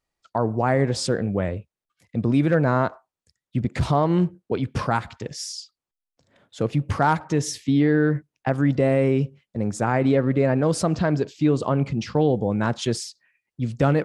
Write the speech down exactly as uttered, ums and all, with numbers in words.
are wired a certain way. And believe it or not, you become what you practice. So if you practice fear every day and anxiety every day, and I know sometimes it feels uncontrollable, and that's just, you've done it